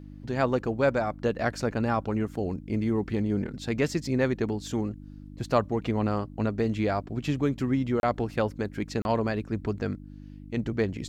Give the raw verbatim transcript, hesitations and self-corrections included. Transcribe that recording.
to have like a web app that acts like an app on your phone in the European Union. So I guess it's inevitable soon to start working on a on a Benji app, which is going to read your Apple Health metrics and automatically put them into Benji.